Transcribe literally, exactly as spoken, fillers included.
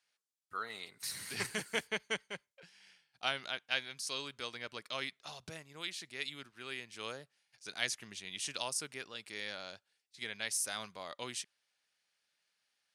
brain. I'm I, I'm slowly building up like, oh, you, oh Ben, you know what you should get? You would really enjoy? It's an ice cream machine. You should also get like a, uh, you should get a nice sound bar. Oh, you should